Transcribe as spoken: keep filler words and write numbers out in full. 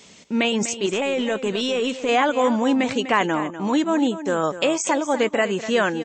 Me inspiré en lo que vi e hice algo muy mexicano, muy bonito, es algo de tradición.